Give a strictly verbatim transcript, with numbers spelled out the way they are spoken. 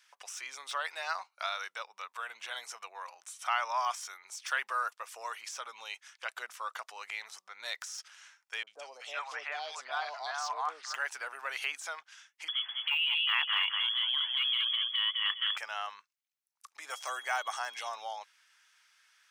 couple seasons right now. Uh, they dealt with the Brandon Jennings of the world, Ty Lawson's, Trey Burke before he suddenly got good for a couple of games with the Knicks. They've dealt with a handful of guys, and now off-Snowbirds. Granted, everybody hates him. He can um be the third guy behind John Wall.